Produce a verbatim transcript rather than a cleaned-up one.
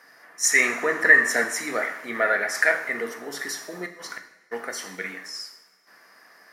Se encuentra en Zanzíbar y Madagascar en los bosques húmedos de rocas sombrías.